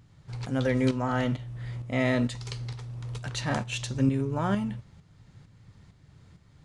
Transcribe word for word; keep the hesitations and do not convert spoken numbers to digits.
another new line, and attach to the new line.